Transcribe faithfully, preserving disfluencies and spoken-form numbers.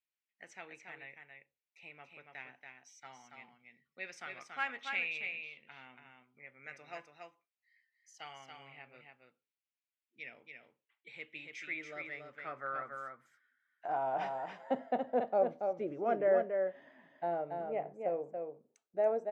That's how we kind of came up, came with, up that with that song. song. And we have a song have about a song climate, climate change. change. Um, um, we have a mental, have a mental health, health song. song. We have we a, have a you know, you know, hippie, hippie tree, tree loving, loving cover, cover of, uh, of, of Stevie Wonder. Wonder. Um, um, yeah, yeah. So, so that was that.